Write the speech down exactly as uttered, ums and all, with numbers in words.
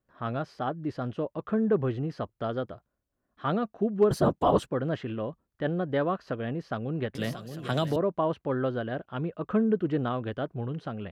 हांगा सात दिसांचो अखंड भजनी सप्ता जाता. हांगा खूब वर्सां पावस पडनाशिल्लो, तेन्ना देवाक सगळ्यांनी सांगून घेतलें, हांगा बरो पावस पडलो जाल्यार आमी अखंड तुजें नांव घेतात म्हुणून सांगलें.